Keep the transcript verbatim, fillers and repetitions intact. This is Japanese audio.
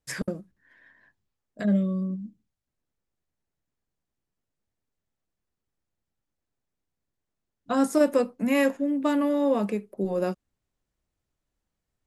そう。あの、あ、そう、やっぱね、本場のは結構だ